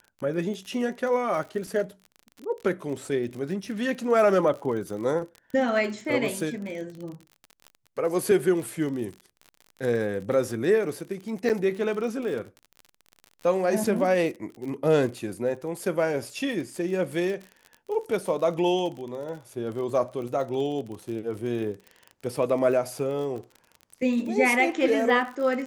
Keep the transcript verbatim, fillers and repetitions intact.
mas a gente tinha aquela, aquele certo, não preconceito, mas a gente via que não era a mesma coisa, né? Não, é diferente você, mesmo. Para você ver um filme é, brasileiro, você tem que entender que ele é brasileiro. Então aí uhum. você vai antes, né? Então você vai assistir, você ia ver o pessoal da Globo, né? Você ia ver os atores da Globo, você ia ver o pessoal da Malhação. Sim, já era aqueles era... atores